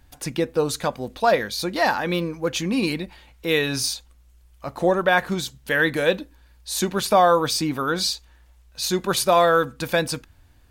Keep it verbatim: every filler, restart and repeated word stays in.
to get those couple of players. So yeah, I mean, what you need is a quarterback who's very good, superstar receivers, superstar defensive,